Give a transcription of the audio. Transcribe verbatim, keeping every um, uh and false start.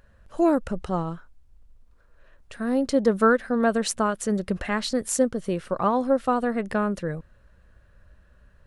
Poor Papa. Trying to divert her mother's thoughts into compassionate sympathy for all her father had gone through.